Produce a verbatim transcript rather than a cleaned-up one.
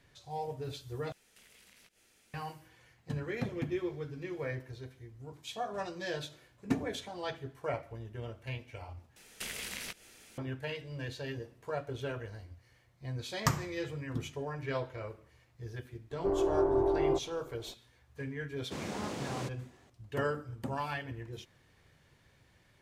all of this, the rest down. And the reason we do it with the New Wave, because if you start running this, the New Wave's kind of like your prep when you're doing a paint job. When you're painting, they say that prep is everything. And the same thing is when you're restoring gel coat, is if you don't start with a clean surface, then you're just compounding dirt and grime, and you're just